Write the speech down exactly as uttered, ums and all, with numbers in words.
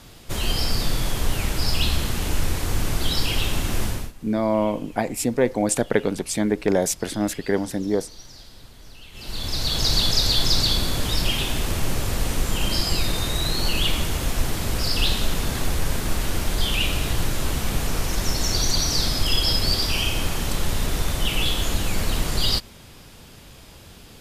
No, hay, siempre hay como esta preconcepción de que las personas que creemos en Dios